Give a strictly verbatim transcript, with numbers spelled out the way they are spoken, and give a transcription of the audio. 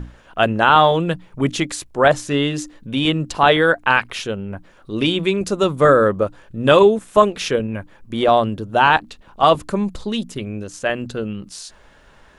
A noun which expresses the entire action, leaving to the verb no function beyond that of completing the sentence.